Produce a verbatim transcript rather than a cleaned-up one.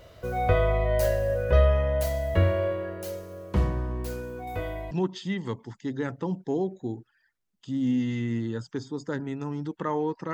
Motiva, porque ganha tão pouco que as pessoas terminam indo para outra